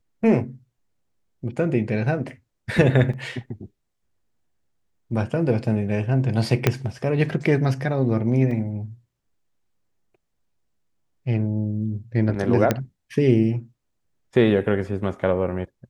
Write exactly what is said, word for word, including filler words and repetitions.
Hmm, bastante interesante. Bastante, bastante interesante. No sé qué es más caro. Yo creo que es más caro dormir en, en, en ¿En el hoteles lugar? grandes. Sí, Sí, yo creo que sí es más caro dormir.